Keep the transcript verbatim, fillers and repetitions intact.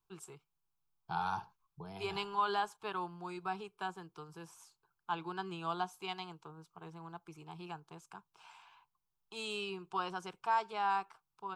dulce. Ah, buena. Tienen olas, pero muy bajitas, entonces algunas ni olas tienen, entonces parecen una piscina gigantesca. Y puedes hacer kayak,